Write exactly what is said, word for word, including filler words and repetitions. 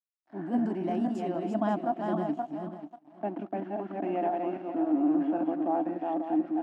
Rugându-le aici, e mai aproape de noi. Pentru că ai spus că era o sărbătoare și pentru